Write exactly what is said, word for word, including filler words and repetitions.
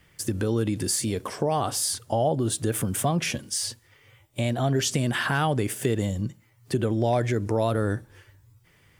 the ability to see across all those different functions and understand how they fit in to the larger, broader